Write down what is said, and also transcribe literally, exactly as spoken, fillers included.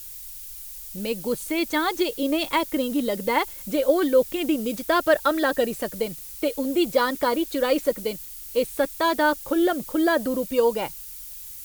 में गुस्से च आं जे इ'नें हैकरें गी लगदा ऐ जे ओह् लोकें दी निजता पर हमला करी सकदे न ते उं'दी जानकारी चुराई सकदे न। एह् सत्ता दा खु'ल्ल म खु'ल्ला दुरूपयोग ऐ।